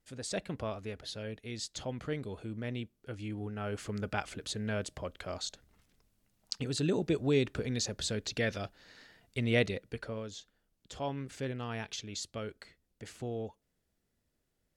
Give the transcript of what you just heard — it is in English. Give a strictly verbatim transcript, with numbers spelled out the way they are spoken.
for the second part of the episode is Tom Pringle, who many of you will know from the Batflips and Nerds podcast. It was a little bit weird putting this episode together in the edit because Tom, Phil and I actually spoke before